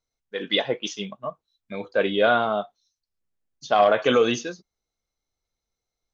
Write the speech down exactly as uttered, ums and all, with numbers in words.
del viaje que hicimos, ¿no? Me gustaría, o sea, ahora que lo dices,